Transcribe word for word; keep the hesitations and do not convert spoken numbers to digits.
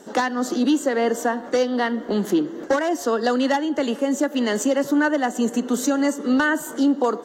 mexicanos y viceversa tengan un fin. Por eso, la Unidad de Inteligencia Financiera es una de las instituciones más importantes